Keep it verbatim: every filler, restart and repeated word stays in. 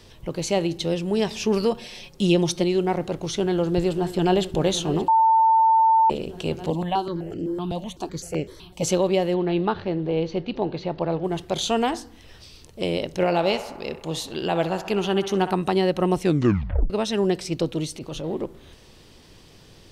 Lo que se ha dicho es muy absurdo y hemos tenido una repercusión en los medios nacionales por eso, ¿no? Eh, que por un lado no me gusta que se, que Segovia dé una imagen de ese tipo, aunque sea por algunas personas, eh, pero a la vez, eh, pues la verdad es que nos han hecho una campaña de promoción que va a ser un éxito turístico seguro.